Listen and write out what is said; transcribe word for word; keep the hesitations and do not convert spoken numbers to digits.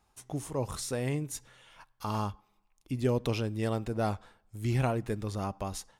v kufroch Saints a ide o to, že nielen teda vyhrali tento zápas,